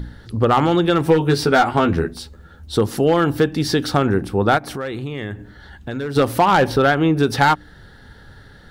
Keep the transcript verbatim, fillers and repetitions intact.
but I'm only going to focus it at hundreds. So four and fifty-six hundredths, well, that's right here. And there's a five, so that means it's half.